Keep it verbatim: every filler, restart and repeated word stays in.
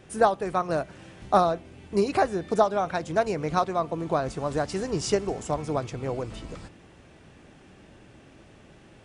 知道对方的，呃，你一开始不知道对方开局，那你也没看到对方工兵过来的情况之下，其实你先裸双是完全没有问题的。